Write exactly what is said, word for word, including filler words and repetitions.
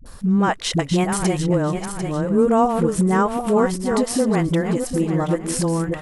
Much against his will, Rudolph was now forced to surrender his beloved sword.